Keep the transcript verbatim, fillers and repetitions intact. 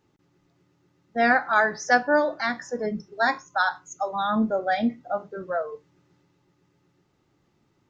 There are several accident black spots along the length of the road.